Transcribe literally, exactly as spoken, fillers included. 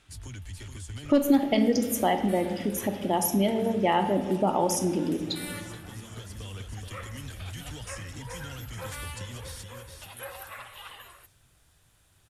Kurz nach Ende des Zweiten Weltkriegs hat Grass mehrere Jahre in Oberaußem gelebt.